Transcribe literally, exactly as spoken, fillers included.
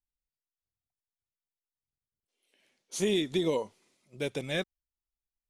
Sí, digo, de tener